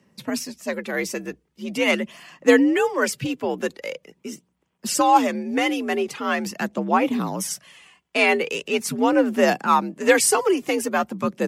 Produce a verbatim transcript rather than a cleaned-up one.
his press secretary said that he did. There are numerous people that saw him many, many times at the White House. And it's one of the, um, there's so many things about the book that